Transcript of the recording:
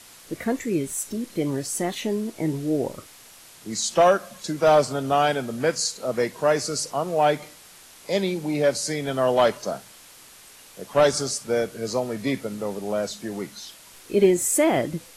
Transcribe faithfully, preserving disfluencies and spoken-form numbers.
The country is steeped in recession and war. We start two thousand nine in the midst of a crisis unlike any we have seen in our lifetime, a crisis that has only deepened over the last few weeks. It is said